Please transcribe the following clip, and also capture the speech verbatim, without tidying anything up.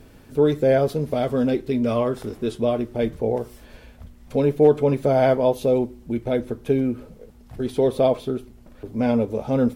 three thousand five hundred eighteen dollars that this body paid for. twenty-four twenty-five also we paid for two resource officers, amount of one hundred